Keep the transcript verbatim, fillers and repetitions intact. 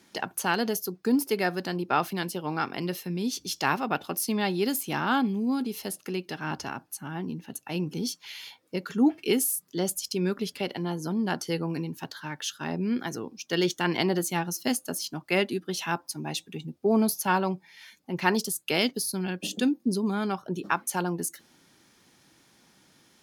abzahle, desto günstiger wird dann die Baufinanzierung am Ende für mich. Ich darf aber trotzdem ja jedes Jahr nur die festgelegte Rate abzahlen, jedenfalls eigentlich. Wer klug ist, lässt sich die Möglichkeit einer Sondertilgung in den Vertrag schreiben. Also stelle ich dann Ende des Jahres fest, dass ich noch Geld übrig habe, zum Beispiel durch eine Bonuszahlung, dann kann ich das Geld bis zu einer bestimmten Summe noch in die Abzahlung des